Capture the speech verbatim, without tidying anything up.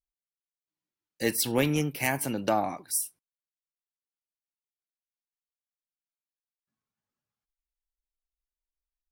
It's raining cats and dogs.